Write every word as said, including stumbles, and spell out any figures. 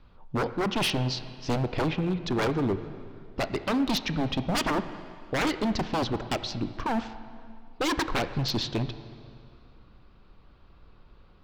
What logicians seem occasionally to overlook, that the undistributed middle, while it interferes with absolute proof, may be quite consistent